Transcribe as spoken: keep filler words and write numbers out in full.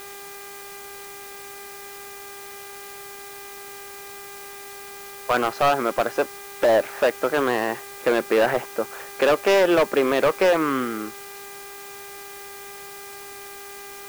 Bueno, sabes, me parece perfecto que me, que me pidas esto. Creo que lo primero que... Mmm,